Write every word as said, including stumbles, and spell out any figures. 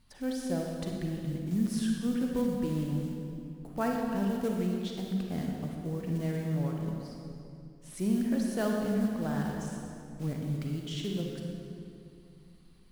herself to be an inscrutable being, quite out of the reach and ken of ordinary mortals, seeing herself in her glass, where indeed she looked